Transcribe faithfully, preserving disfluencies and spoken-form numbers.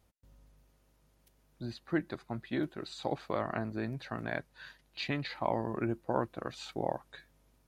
The spread of computers, software and the Internet changed how reporters work.